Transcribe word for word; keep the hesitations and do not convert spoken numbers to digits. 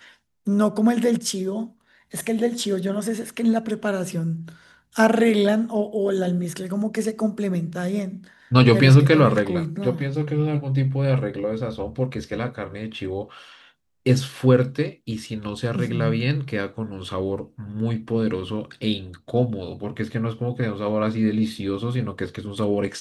No como el del chivo. Es que el del chivo, yo no sé si es que en la preparación arreglan o, o el almizcle como que se complementa bien, No, yo pero es pienso que que lo con el cuy arreglan. Yo no. pienso que eso es algún tipo de arreglo de sazón porque es que la carne de chivo es fuerte y si no se arregla Ujú. bien queda con un sabor muy poderoso e incómodo porque es que no es como que dé un sabor así delicioso, sino que es que es un sabor